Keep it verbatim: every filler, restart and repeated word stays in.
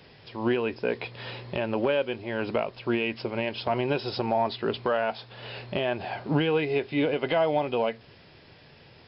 It's really thick, and the web in here is about three eighths of an inch. So I mean, this is some monstrous brass. And really, if you if a guy wanted to like